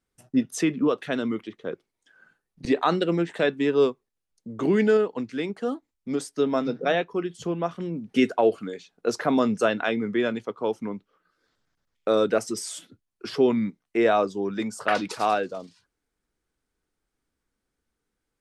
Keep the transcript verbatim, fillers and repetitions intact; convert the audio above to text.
die C D U hat keine Möglichkeit. Die andere Möglichkeit wäre, Grüne und Linke, müsste man eine Dreierkoalition machen, geht auch nicht. Das kann man seinen eigenen Wählern nicht verkaufen und äh, das ist schon eher so linksradikal dann.